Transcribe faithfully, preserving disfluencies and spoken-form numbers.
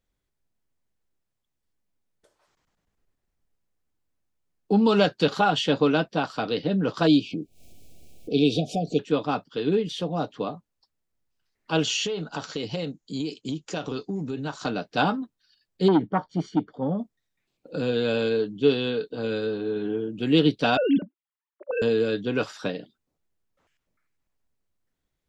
ומולדתך אשר הולדת אחריהם לך יהיו. Et les enfants que tu auras après eux, ils seront à toi. Al Shem Achehem Yikarehu Benachalatam, et ils participeront euh, de, euh, de l'héritage euh, de leurs frères.